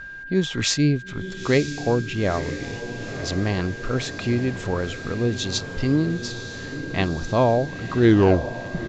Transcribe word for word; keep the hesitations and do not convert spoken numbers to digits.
He was received with great cordiality as a man persecuted for his religious opinions, and withal agreeable.